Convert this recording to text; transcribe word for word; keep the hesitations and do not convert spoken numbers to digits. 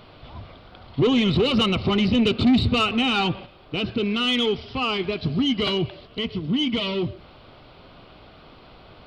Williams was on the front. He's in the two spot now. That's the nine oh five. That's Rigo. It's Rigo.